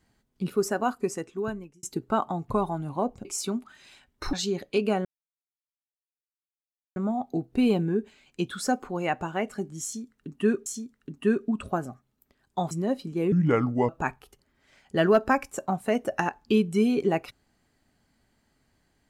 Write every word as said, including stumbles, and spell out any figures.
Il faut savoir que cette loi n'existe pas encore en Europe pour agir également aux P M E et tout ça pourrait apparaître d'ici deux, deux ou trois ans. En deux mille dix-neuf, il y a eu la loi Pacte. La loi Pacte, en fait, a aidé la